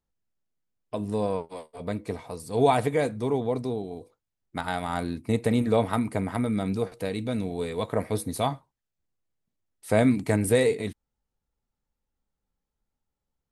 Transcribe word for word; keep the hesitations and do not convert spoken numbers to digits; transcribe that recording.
الله. بنك الحظ هو على فكره دوره برضو مع مع الاثنين التانيين اللي هو محمد، كان محمد ممدوح تقريبا و- واكرم حسني، صح؟ فاهم، كان زي